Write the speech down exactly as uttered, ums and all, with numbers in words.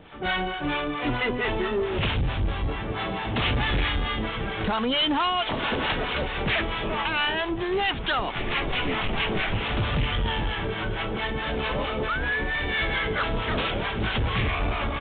Coming in hot. And lift off.